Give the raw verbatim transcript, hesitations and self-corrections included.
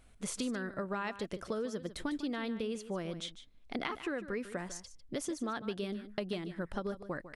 The steamer arrived at the close of a twenty-nine days voyage, and after a brief rest, Missus Mott began again her public work.